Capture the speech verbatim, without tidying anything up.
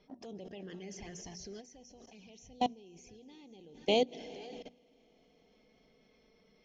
donde permanece hasta su deceso, ejerce la medicina en el Hotel